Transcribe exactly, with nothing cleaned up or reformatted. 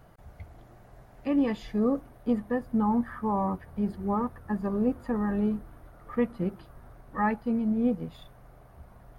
Elyashev is best known for his work as a literary critic, writing in Yiddish.